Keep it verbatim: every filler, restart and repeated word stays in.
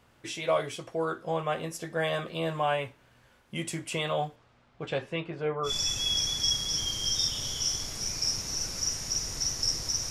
Appreciate all your support on my Instagram and my YouTube channel, which I think is over